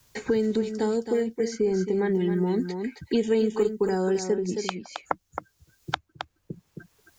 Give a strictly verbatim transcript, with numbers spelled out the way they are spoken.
Fue indultado por el presidente Manuel Montt y reincorporado al servicio.